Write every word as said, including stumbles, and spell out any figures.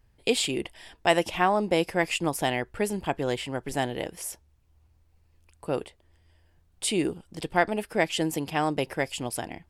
issued by the Callum Bay Correctional Center prison population representatives. Quote, to the Department of Corrections and Callum Bay Correctional Center.